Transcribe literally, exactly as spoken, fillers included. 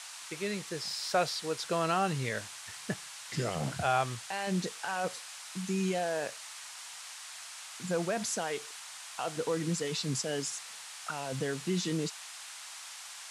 beginning to suss what's going on here. Yeah. um, and uh, the uh, the website of the organization says uh, their vision is